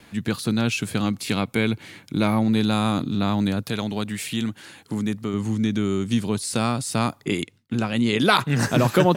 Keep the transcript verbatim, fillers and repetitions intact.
du personnage, se faire un petit rappel. Là, on est là, là, on est à tel endroit du film. Vous venez de, vous venez de vivre ça, ça, et l'araignée est là. Alors, comment